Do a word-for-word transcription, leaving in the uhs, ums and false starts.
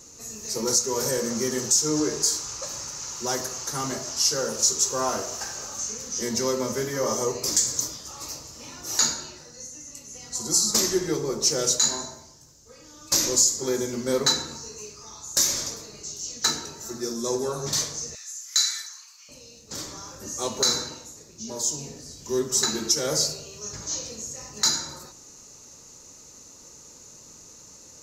So let's go ahead and get into it. Like, comment, share, subscribe. Enjoy my video, I hope. So this is going to give you a little chest pump. A little split in the middle. For your lower and upper muscle groups of your chest.